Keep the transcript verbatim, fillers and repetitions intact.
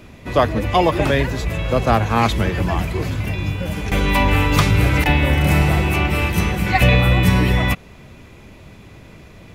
Contact met alle gemeentes dat daar haast mee gemaakt wordt.